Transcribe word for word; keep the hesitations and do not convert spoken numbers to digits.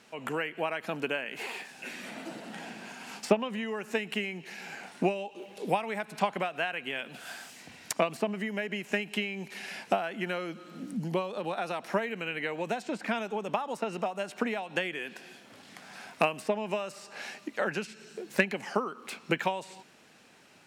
Oh, great, why'd I come today? Some of you are thinking, well, why do we have to talk about that again? Um, some of you may be thinking, uh, you know, well, as I prayed a minute ago, well, that's just kind of what the Bible says about that's pretty outdated. Um, some of us are just think of hurt because